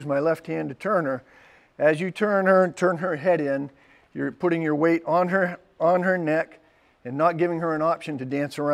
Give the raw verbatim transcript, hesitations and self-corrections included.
my left hand to turn her. As you turn her and turn her head in, you're putting your weight on her, on her neck and not giving her an option to dance around.